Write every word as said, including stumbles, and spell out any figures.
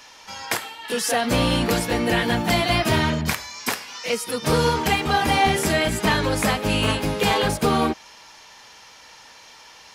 Tus amigos vendrán a celebrar. Es tu cumple y por eso estamos aquí. Que los cum